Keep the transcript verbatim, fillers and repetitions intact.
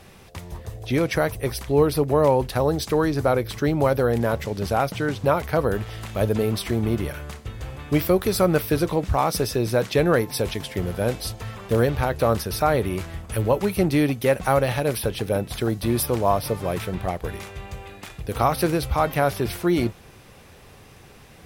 GeoTrek explores the world, telling stories about extreme weather and natural disasters not covered by the mainstream media. We focus on the physical processes that generate such extreme events, their impact on society, and what we can do to get out ahead of such events to reduce the loss of life and property. The cost of this podcast is free.